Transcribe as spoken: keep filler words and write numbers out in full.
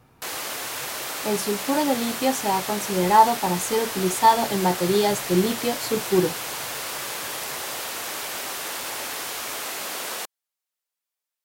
El sulfuro de litio se ha considerado para ser utilizado en baterías de litio-sulfuro.